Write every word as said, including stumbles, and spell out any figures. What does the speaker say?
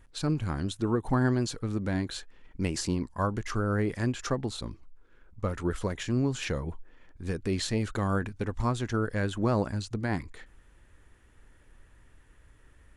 Sometimes the requirements of the banks may seem arbitrary and troublesome, but reflection will show that they safeguard the depositor as well as the bank.